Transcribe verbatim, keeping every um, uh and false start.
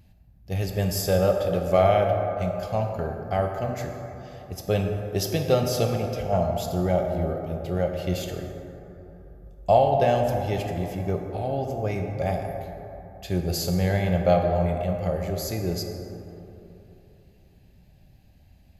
that has been set up to divide and conquer our country. It's been, it's been done so many times throughout Europe and throughout history. All down through history, if you go all the way back to the Sumerian and Babylonian empires, you'll see this